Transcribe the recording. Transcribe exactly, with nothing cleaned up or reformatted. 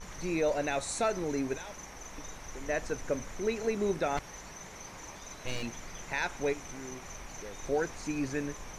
deal, and now suddenly, without the Nets have completely moved on, and halfway through their fourth season